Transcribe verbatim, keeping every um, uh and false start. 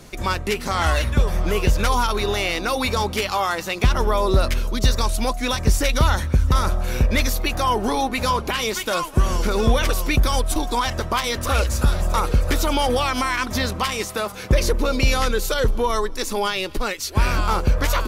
My dick hard. Niggas know how we land, know we gon' get ours. Ain't gotta roll up, we just gon' smoke you like a cigar. Uh, niggas speak on rude, we gon' die and stuff. Whoever speak on two gon' have to buy a tux. Uh, bitch, I'm on Walmart, I'm just buying stuff. They should put me on the surfboard with this Hawaiian punch. Uh, bitch, I